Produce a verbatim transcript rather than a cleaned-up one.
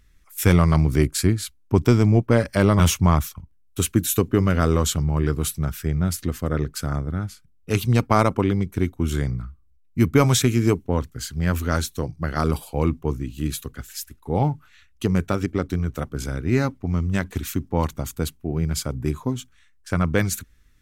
θέλω να μου δείξεις. Ποτέ δεν μου είπε έλα να σου μάθω. Το σπίτι στο οποίο μεγαλώσαμε όλοι εδώ στην Αθήνα, στη Λεωφόρο Αλεξάνδρας, έχει μια πάρα πολύ μικρή κουζίνα, η οποία όμως έχει δύο πόρτες. Μία βγάζει το μεγάλο χολ που οδηγεί στο καθιστικό και μετά δίπλα του είναι η τραπεζαρία που με μια κρυφή πόρτα, αυτές που είναι σαν τοίχος, ξαναμπαίνει στην